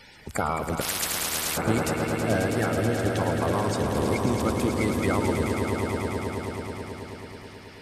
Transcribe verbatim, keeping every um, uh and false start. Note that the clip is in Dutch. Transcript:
Kabel. Niet? Uh, ja, dan moet je toch op balans zetten. Ik moet natuurlijk even bij jou.